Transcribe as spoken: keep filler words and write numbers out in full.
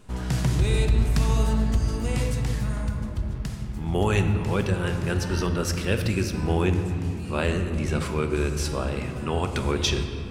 Moin, heute ein ganz besonders kräftiges Moin, weil in dieser Folge zwei Norddeutsche